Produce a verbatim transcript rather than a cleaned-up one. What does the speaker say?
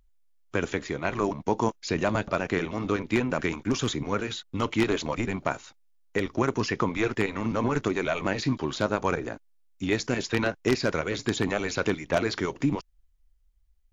Perfeccionarlo un poco, se llama para que el mundo entienda que incluso si mueres, no quieres morir en paz. El cuerpo se convierte en un no muerto y el alma es impulsada por ella. Y esta escena, es a través de señales satelitales que Optimus